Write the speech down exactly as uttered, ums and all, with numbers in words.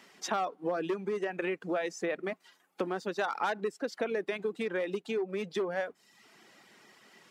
अच्छा वॉल्यूम भी जनरेट हुआ इस शेयर में, तो मैं सोचा आज डिस्कस कर लेते हैं, क्योंकि रैली की उम्मीद जो है